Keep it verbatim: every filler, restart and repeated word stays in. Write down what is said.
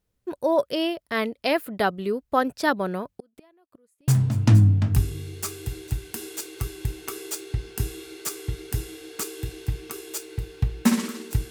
ଏମ୍‌ଓଏ and ଏଫ୍‌ଡବ୍ଲ୍ୟୁ ପଞ୍ଚାବନ ଉଦ୍ୟାନ କୃଷି